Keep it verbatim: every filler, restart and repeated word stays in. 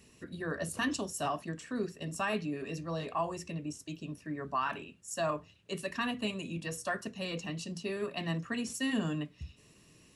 your essential self, your truth inside you is really always going to be speaking through your body. So it's the kind of thing that you just start to pay attention to, and then pretty soon